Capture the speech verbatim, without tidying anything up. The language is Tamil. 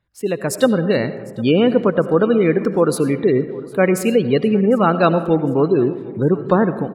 சில கஸ்டமருங்க ஏகப்பட்ட புடவையை எடுத்து போட சொல்லிட்டு கடைசியில் எதையுமே வாங்காமல் போகும்போது வெறுப்பாக இருக்கும்.